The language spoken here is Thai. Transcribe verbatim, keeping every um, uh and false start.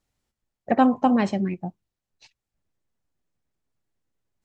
ก็ต้องต้องมาเชียงใหม่ก่อน